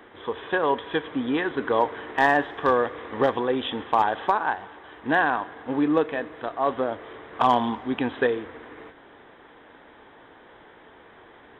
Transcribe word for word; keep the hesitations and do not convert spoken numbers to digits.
fulfilled fifty years ago as per Revelation five five. Now, when we look at the other, um, we can say,